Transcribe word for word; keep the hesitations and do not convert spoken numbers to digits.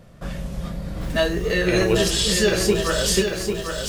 Now, uh, this is a secret, a secret, secret.